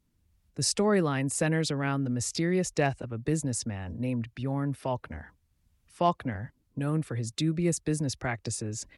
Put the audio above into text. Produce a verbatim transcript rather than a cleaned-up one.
The storyline centers around the mysterious death of a businessman named Bjorn Faulkner. Faulkner, known for his dubious business practices,